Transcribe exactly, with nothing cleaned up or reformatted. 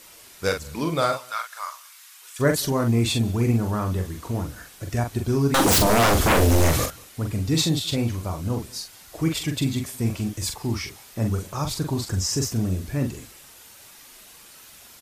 That's Blue Nile dot com. Threats to our nation waiting around every corner. Adaptability is more important than ever. When conditions change without notice, quick strategic thinking is crucial. And with obstacles consistently impending,